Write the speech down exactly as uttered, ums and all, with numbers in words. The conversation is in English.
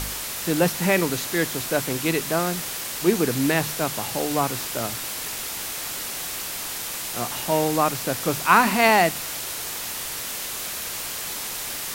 said, let's handle the spiritual stuff and get it done, we would have messed up a whole lot of stuff. A whole lot of stuff. Because I had